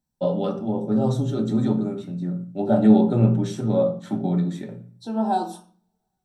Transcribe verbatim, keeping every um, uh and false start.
呃，我我回到宿舍久久不能平静，我感觉我根本不适合出国留学。是不是还有